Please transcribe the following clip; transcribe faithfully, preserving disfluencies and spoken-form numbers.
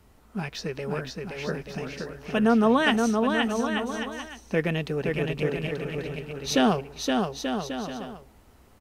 Actually, they were. Actually, they were. Actually, they were. But nonetheless, but nonetheless, but nonetheless, they're going to do it. They're going to do it again. So, so, so, so.